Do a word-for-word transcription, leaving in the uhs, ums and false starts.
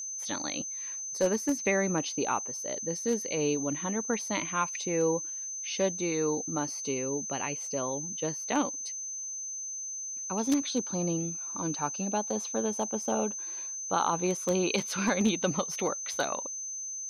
instantly. So this is very much the opposite. This is a one hundred percent have to, should do, must do, but I still just don't. I wasn't actually planning on talking about this for this episode, but obviously it's where I need the most work. So